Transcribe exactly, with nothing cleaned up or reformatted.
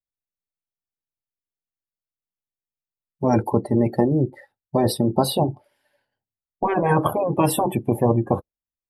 Ouais, le côté mécanique. Ouais, c'est une passion. Ouais, mais après, une passion, tu peux faire du cardio.